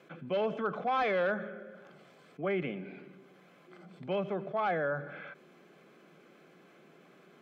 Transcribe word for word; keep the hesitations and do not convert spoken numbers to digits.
Both require waiting. Both require